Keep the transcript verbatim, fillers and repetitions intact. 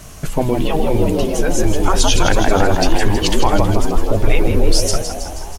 Formulierungen wie diese sind fast schon ein Garantie für nicht vorhandenes Problembewusstsein.